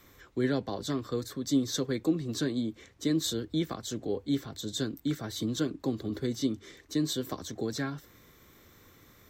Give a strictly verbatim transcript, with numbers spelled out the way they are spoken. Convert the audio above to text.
围绕保障和促进社会公平正义，坚持依法治国、依法执政、依法行政共同推进，坚持法治国家。